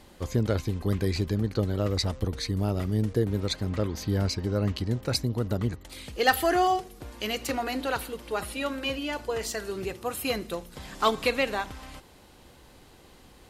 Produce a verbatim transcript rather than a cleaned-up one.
doscientas cincuenta y siete mil toneladas aproximadamente, mientras que Andalucía se quedará en quinientas cincuenta mil. El aforo, en este momento, la fluctuación media puede ser de un diez por ciento, aunque es verdad